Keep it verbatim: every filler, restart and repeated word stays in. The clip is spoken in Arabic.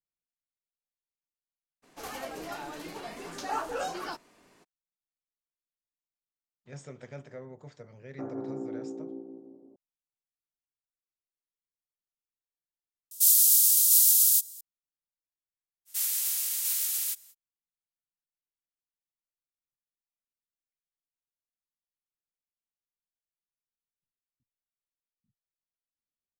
يا اسطى انت اكلت كباب وكفته من غيري؟ انت بتهزر يا اسطى.